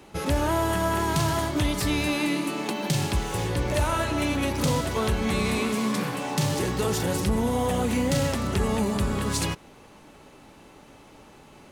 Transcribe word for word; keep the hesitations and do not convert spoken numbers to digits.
Dammi-ti, daj mi tropan min, gdje došla z moje